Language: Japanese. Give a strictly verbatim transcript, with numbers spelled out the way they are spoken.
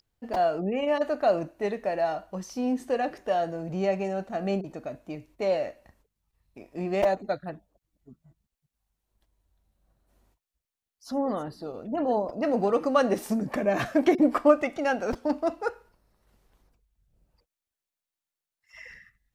なんかウェアとか売ってるから推しインストラクターの売り上げのためにとかって言ってウェアとか買っそうなんですよ。でも、でもご、ろくまんで済むから健康的なんだと思う。